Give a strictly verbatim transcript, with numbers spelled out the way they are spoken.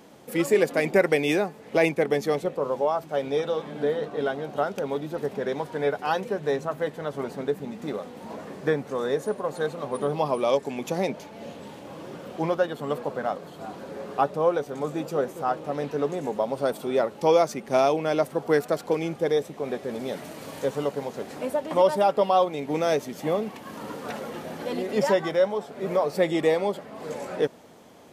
Difícil, está intervenida. La intervención se prorrogó hasta enero del año entrante. Hemos dicho que queremos tener antes de esa fecha una solución definitiva. Dentro de ese proceso nosotros hemos hablado con mucha gente. Uno de ellos son los cooperados. A todos les hemos dicho exactamente lo mismo. Vamos a estudiar todas y cada una de las propuestas con interés y con detenimiento. Eso es lo que hemos hecho. No se ha tomado ninguna decisión y seguiremos, y no, seguiremos